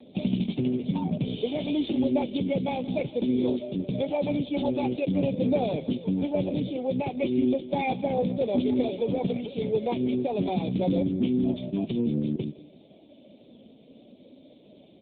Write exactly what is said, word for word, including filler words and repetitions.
The revolution will not get that non-sex appeal. The revolution will not get rid of the love. The revolution will not make you look five pounds thinner, because the revolution will not be televised, brother.